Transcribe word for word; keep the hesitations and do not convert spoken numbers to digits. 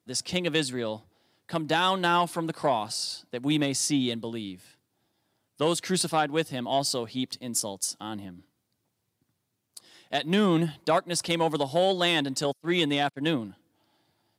this King of Israel, come down now from the cross that we may see and believe. Those crucified with him also heaped insults on him. At noon, darkness came over the whole land until three in the afternoon.